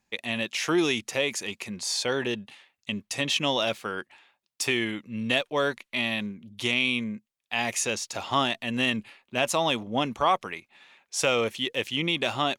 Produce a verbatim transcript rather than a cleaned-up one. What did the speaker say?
And it truly takes a concerted, intentional effort to network and gain access to hunt. And then that's only one property. So if you if you need to hunt